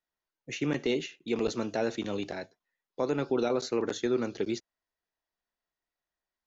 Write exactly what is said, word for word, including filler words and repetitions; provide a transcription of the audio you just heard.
Així mateix, i amb l'esmentada finalitat, poden acordar la celebració d'una entrevista telefònica.